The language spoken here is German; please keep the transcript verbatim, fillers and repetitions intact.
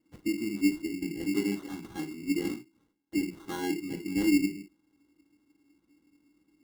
Übrigens im Änderungsantrag sieben, den Frau McNally